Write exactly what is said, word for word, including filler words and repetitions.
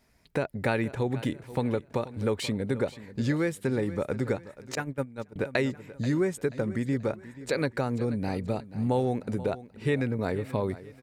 ꯇ ꯒꯥꯔꯤ ꯊꯧꯕꯒꯤ ꯐꯪꯂꯛꯄ ꯂꯧꯁꯤꯡ ꯑꯗꯨꯒ ꯌꯨ ꯑꯦꯁꯇ ꯂꯩꯕ ꯑꯗꯨꯒ ꯆꯥꯡꯗꯝꯅꯕꯗ ꯑꯩ ꯌꯨ ꯑꯦꯁꯇ ꯇꯝꯕꯤꯔꯤꯕ ꯆꯠꯅ-ꯀꯥꯡꯂꯣꯟ ꯅꯥꯏꯕ ꯃꯑꯣꯡ ꯑꯗꯨꯗ ꯍꯦꯟꯅ ꯅꯨꯡꯉꯥꯏꯕ ꯐꯥꯎꯏ꯫